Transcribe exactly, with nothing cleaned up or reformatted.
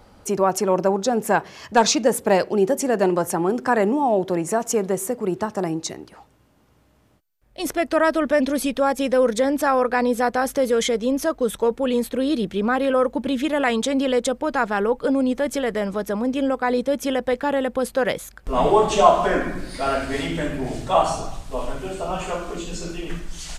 situațiilor de urgență, dar și despre unitățile de învățământ care nu au autorizație de securitate la incendiu. Inspectoratul pentru situații de urgență a organizat astăzi o ședință cu scopul instruirii primarilor cu privire la incendiile ce pot avea loc în unitățile de învățământ din localitățile pe care le păstoresc. La orice apel care ar veni pentru casă, doar pentru ăsta n-aș fi avut pe cine să trimit.